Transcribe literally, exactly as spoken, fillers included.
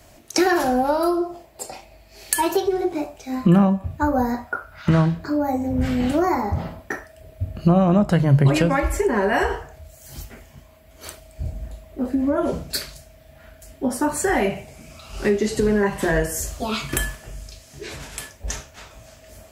Don't. I take you in a picture. No. I'll work. No. I want to work. No, I'm not taking a picture. What are you writing, Ella? What have you wrote? What's that say? Are you just doing letters? Yeah.